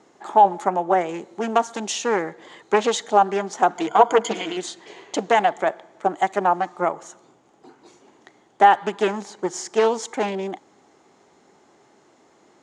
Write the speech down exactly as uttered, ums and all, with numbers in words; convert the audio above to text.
home from away, we must ensure British Columbians have the opportunities to benefit from economic growth. That begins with skills training